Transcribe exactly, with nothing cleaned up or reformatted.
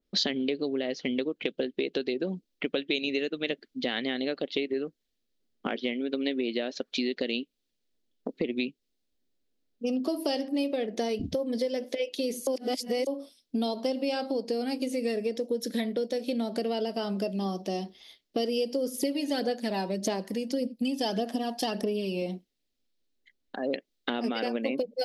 Sunday को बुलाया, Sunday को ट्रिपल पे तो दे दो। ट्रिपल पे नहीं दे रहे तो मेरा जाने आने का खर्चा ही दे दो। अर्जेंट में तुमने भेजा, सब चीजें करी और फिर भी इनको फर्क नहीं पड़ता। एक तो मुझे लगता है कि इससे तो नौकर भी आप होते हो ना किसी घर के, तो कुछ घंटों तक ही नौकर वाला काम करना होता है, पर ये तो उससे भी ज्यादा खराब है। चाकरी तो इतनी ज्यादा खराब चाकरी है ये। अरे आप अगर मारोगे आपको नहीं, पता